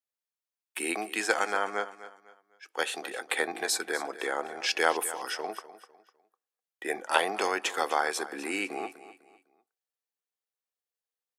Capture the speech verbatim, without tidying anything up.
Gegen diese Annahme sprechen die Erkenntnisse der modernen Sterbeforschung, die in eindeutiger Weise belegen,